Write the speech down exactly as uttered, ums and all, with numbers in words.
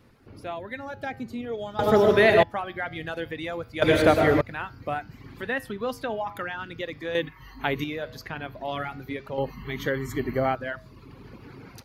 So we're gonna let that continue to warm up for a little bit, and I'll probably grab you another video with the other stuff you're looking at. But for this, we will still walk around and get a good idea of just kind of all around the vehicle, make sure everything's good to go out there.